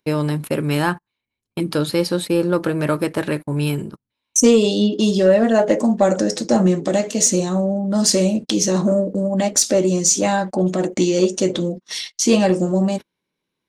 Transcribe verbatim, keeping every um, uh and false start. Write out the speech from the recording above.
de una enfermedad. Entonces eso sí es lo primero que te recomiendo. Sí, y, y yo de verdad te comparto esto también para que sea un, no sé, quizás un- una experiencia compartida y que tú, si en algún momento